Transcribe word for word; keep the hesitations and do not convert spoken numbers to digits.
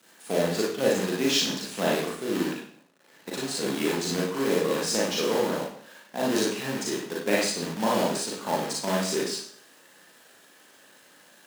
forms a pleasant addition to flavour food. It also yields an agreeable essential oil, and is accounted the best and mildest of common spices.